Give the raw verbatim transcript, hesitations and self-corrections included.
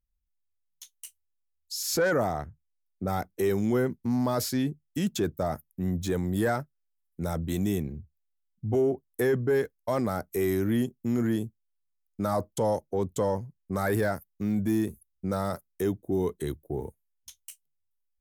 Sarah na-enwe mmasị icheta njem ya na Benin, bụ ebe ọ na-eri nri na-atọ ụtọ n'ahịa ndị na-ekwo ekwo.